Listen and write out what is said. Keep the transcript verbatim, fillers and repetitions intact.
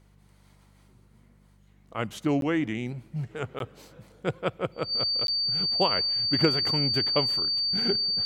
I'm still waiting. Why? Because I cling to comfort.